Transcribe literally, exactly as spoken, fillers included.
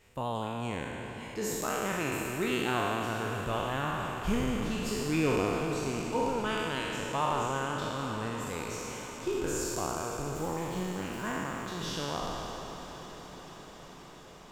Ball. Despite having three hours for Ball Lounge, Ken keeps it real hosting open mic nights at Ball Lounge on Wednesdays. Keep a spot open for me, Henry. I might just show up.